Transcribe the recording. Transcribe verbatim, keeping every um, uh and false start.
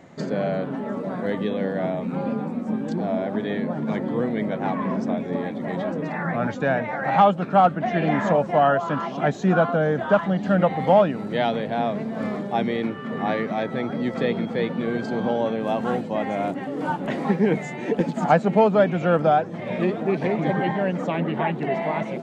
Just uh, regular, um, uh, everyday, like grooming that happens inside the education system. I understand. How's the crowd been treating you so far? Since I see that they've definitely turned up the volume. Yeah, they have. I mean, I, I think you've taken fake news to a whole other level, but uh, it's, it's I suppose I deserve that. The, the hate and ignorance sign behind you is classic.